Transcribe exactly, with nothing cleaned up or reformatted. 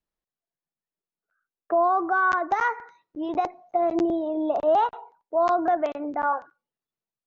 போகாத இடத்தனிலே போக வேண்டாம்.